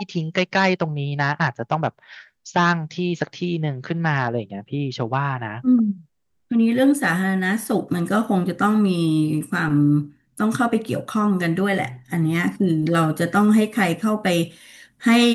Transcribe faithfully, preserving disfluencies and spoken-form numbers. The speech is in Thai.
ทิ้งใกล้ๆตรงนี้นะอาจจะต้องแบบสร้างที่สักที่หนึ่งขึ้นมาอะไรอย่างเงี้ยพี่ชว่านะอืมทีนี้เรื่องสาธารณสุขมันก็คงจะต้องมีความต้องเข้าไปเกี่ยวข้องกันด้วยแหละอันเนี้ยคือเราจะต้องให้ใครเข้าไปให้